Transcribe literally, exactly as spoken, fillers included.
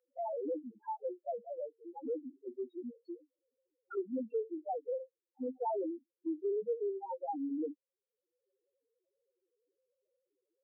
在问他的在在的什么问题这些事情，可是就是在的出家人，你觉得这个大家里面。